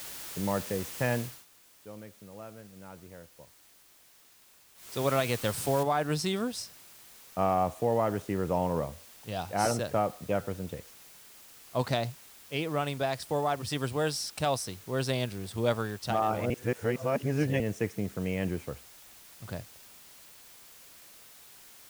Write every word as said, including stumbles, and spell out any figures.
Jamar Chase ten, Joe Mixon eleven, and Najee Harris twelve. So what did I get there? Four wide receivers? Uh, four wide receivers all in a row. Yeah. Adams, set. Kupp, Jefferson, Chase. Okay. Eight running backs, four wide receivers. Where's Kelsey? Where's Andrews? Whoever you're tight end with. Uh, sixteen and sixteen for me. Andrews first. Okay.